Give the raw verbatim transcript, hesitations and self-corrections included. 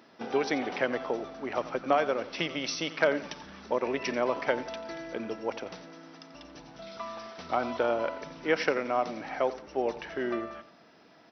Dosing the chemical, we have had neither a T V C count or a Legionella count in the water. And uh, Ayrshire and Arran Health Board, who